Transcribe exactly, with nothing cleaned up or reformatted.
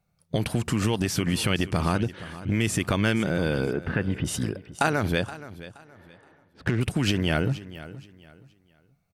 On trouve toujours des solutions et des parades, mais c'est quand même euh, très difficile. À l'inverse, ce que je trouve génial,